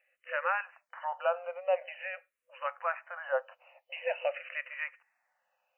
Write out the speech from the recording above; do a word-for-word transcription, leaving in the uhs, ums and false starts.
temel problemlerinden bizi uzaklaştıracak, bizi hafifletecek